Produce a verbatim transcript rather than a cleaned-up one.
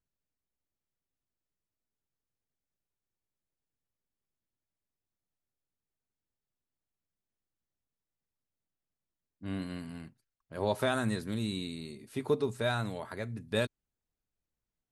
امم هو فعلا يا زميلي في كتب فعلا وحاجات بتبان.